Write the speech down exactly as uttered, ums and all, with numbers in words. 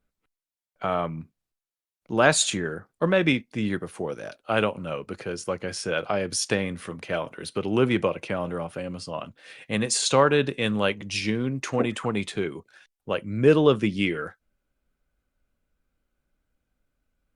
Um, last year, or maybe the year before that, I don't know, because like I said, I abstain from calendars, but Olivia bought a calendar off Amazon, and it started in like June twenty twenty-two, like middle of the year.